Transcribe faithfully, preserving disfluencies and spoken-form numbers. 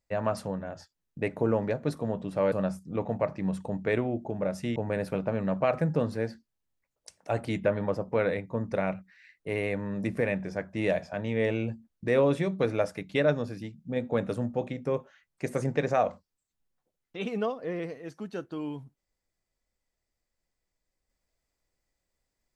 de Amazonas de Colombia, pues como tú sabes, zonas lo compartimos con Perú, con Brasil, con Venezuela también una parte, entonces aquí también vas a poder encontrar em, diferentes actividades a nivel de ocio, pues las que quieras, no sé si me cuentas un poquito que estás interesado. Sí, no, eh, escucha tú.